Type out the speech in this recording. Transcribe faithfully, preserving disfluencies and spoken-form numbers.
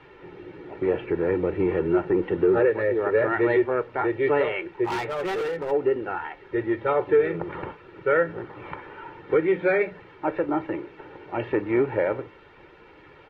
yesterday, but he had nothing to do with it. I didn't ask you that. Did you, did you saying? Talk, did you I talk said to him? Oh, didn't I? Did you talk to him, sir? What did you say? I said nothing. I said you have